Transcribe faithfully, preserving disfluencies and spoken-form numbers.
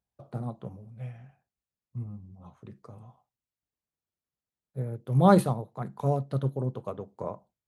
あったなと思うね。うん、アフリカ。えっと、マイさんは他に変わったところとかどっか